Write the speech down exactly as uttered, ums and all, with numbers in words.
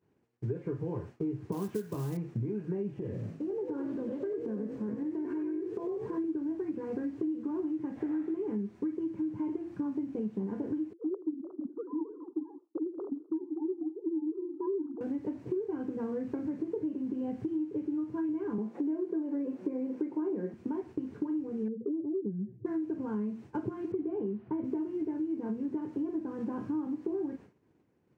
This report is sponsored by News Nation. Amazon delivery service partners are hiring full-time delivery drivers to meet growing customer demand. Receive competitive compensation of at least bonus of two thousand dollars from participating D S Ps if you apply now. No delivery experience required. Must be twenty-one years or older. Terms apply. Apply today at www.amazon.com forward